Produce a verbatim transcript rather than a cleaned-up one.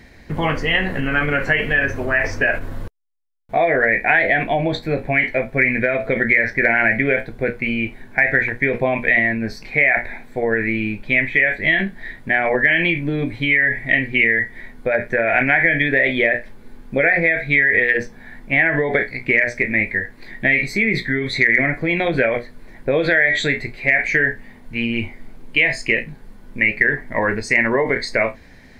components in, and then I'm going to tighten that as the last step. Alright, I am almost to the point of putting the valve cover gasket on. I do have to put the high pressure fuel pump and this cap for the camshaft in. Now we're going to need lube here and here, but uh, I'm not going to do that yet. What I have here is anaerobic gasket maker. Now you can see these grooves here. You want to clean those out. Those are actually to capture the gasket maker, or this anaerobic stuff.